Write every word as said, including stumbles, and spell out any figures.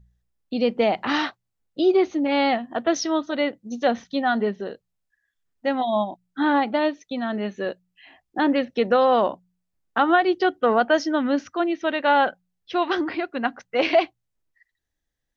入れて、あ、いいですね。私もそれ実は好きなんです。でも、はい、大好きなんです。なんですけど、あまりちょっと私の息子にそれが評判が良くなくて